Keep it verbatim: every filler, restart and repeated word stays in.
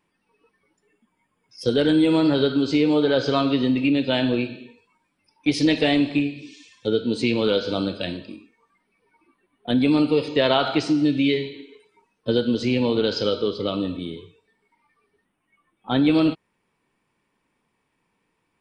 सदर अंजुमन हज़रत मसीह मौऊद अलैहिस्सलाम की ज़िंदगी में कायम हुई। किसने कायम की? हज़रत मसीह मौऊद अलैहिस्सलाम ने कायम की। अंजुमन को इख्तियारात किसने दिए? हज़रत मसीह मौऊद अलैहिस्सलाम ने दिए। अंजुमन